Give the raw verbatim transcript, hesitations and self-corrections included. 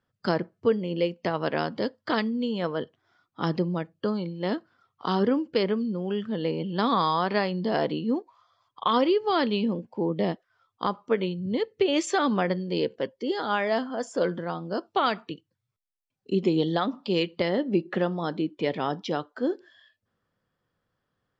கற்பு நிலை தவறாத கன்னி அவள். அது மட்டும் இல்லை, அரும் பெரும் நூல்களை எல்லாம் ஆராய்ந்து அறியும் அறிவாளியும் கூட அப்படின்னு பேசாமடந்தைய பற்றி அழகாக சொல்கிறாங்க பாட்டி. இதையெல்லாம் கேட்ட விக்ரமாதித்ய ராஜாக்கு